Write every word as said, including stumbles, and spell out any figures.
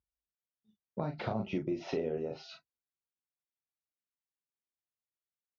Why can't you be serious?